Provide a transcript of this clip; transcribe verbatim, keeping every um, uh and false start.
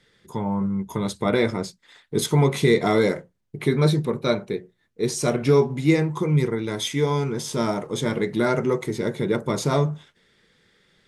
con, con las parejas. Es como que, a ver, ¿qué es más importante? Estar yo bien con mi relación, estar, o sea, arreglar lo que sea que haya pasado